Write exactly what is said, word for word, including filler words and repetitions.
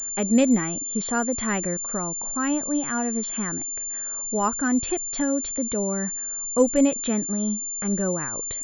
At midnight he saw the tiger crawl quietly out of his hammock, walk on tiptoe to the door, open it gently, and go out.